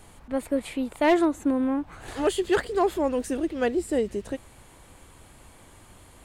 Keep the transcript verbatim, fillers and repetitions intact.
Parce que je suis sage en ce moment. Moi je suis pure qu'une enfant, donc c'est vrai que ma liste a été très